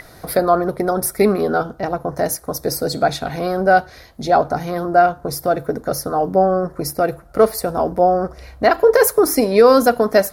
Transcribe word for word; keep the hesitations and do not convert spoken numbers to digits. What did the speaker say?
um fenômeno que não discrimina. Ela acontece com as pessoas de baixa renda, de alta renda, com histórico educacional bom, com histórico profissional bom, né? Acontece com C E Os, acontece